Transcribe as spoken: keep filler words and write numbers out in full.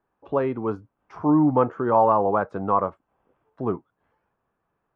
played was true Montreal Alouettes and not a fluke.